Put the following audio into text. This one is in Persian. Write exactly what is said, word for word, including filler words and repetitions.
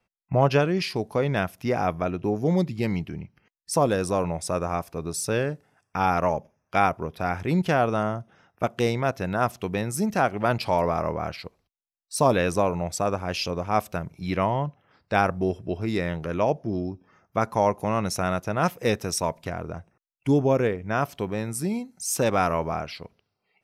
ماجرای شوک‌های نفتی اول و دوم رو دیگه میدونیم. سال هزار و نهصد و هفتاد و سه اعراب غرب رو تحریم کردن و قیمت نفت و بنزین تقریباً چهار برابر شد. سال هزار و نهصد و هشتاد و هفت هم ایران در بحبوحه انقلاب بود و کارکنان صنعت نفت اعتصاب کردند. دوباره نفت و بنزین سه برابر شد.